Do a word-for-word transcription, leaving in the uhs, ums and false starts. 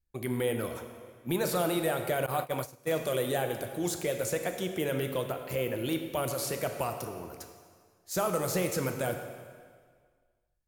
onkin menoa. Minä saan idean käydä hakemassa teltoille jääviltä kuskeilta sekä Kipinä Mikolta heidän lippaansa sekä patruunat. Saldona seitsemän täyttä.